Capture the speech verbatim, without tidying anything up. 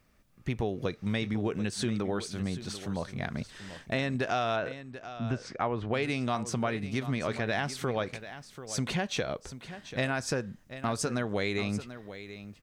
people like maybe people wouldn't like assume maybe the worst of me just from looking at me. And uh, and uh, this, I was waiting on somebody to give me like I'd asked for like some ketchup, and I said I was sitting there waiting,